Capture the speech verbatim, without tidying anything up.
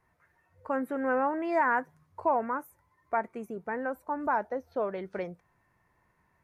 Con su nueva unidad, Comas participa en los combates sobre el frente.